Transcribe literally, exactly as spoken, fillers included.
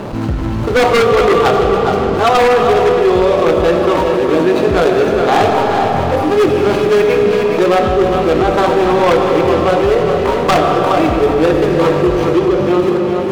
Cosa poi quello fa? Now I want to show you a sense of realization I just had. It's very frustrating. जब आप कुछ करना चाहते हो और नहीं कर पाते, but blessing was to शुरू करते हो